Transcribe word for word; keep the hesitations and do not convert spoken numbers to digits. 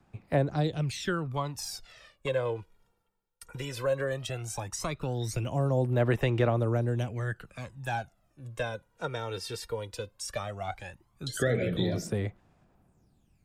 And I, I'm sure once, you know, these render engines like Cycles and Arnold and everything get on the render network, uh, that that amount is just going to skyrocket. It's Great idea. Cool to see.